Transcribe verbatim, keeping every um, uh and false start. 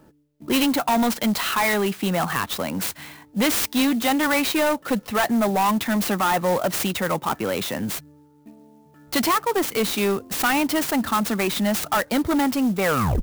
leading to almost entirely female hatchlings. This skewed gender ratio could threaten the long-term survival of sea turtle populations. To tackle this issue, scientists and conservationists are implementing various